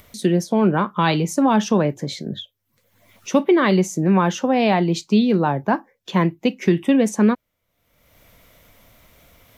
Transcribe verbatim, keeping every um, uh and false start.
Bir süre sonra ailesi Varşova'ya taşınır. Chopin ailesinin Varşova'ya yerleştiği yıllarda kentte kültür ve sanat